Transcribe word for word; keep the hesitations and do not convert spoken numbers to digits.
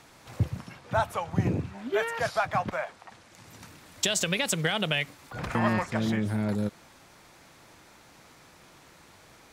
That's a win. Yes. Let's get back out there. Justin, we got some ground to make. Yes, I knew how to